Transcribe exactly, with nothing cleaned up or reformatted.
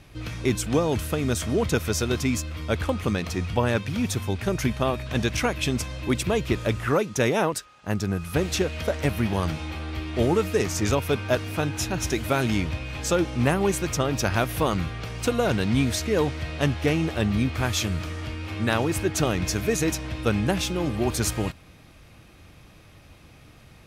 Its world-famous water facilities are complemented by a beautiful country park and attractions which make it a great day out and an adventure for everyone. All of this is offered at fantastic value, so now is the time to have fun, to learn a new skill and gain a new passion. Now is the time to visit the National Water Sport